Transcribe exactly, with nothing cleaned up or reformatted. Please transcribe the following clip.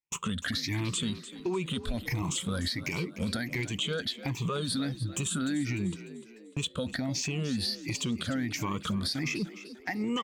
Grid Christianity, a weekly podcast for those who go or don't go to church, and for those that are disillusioned. This podcast series is to encourage via conversation and not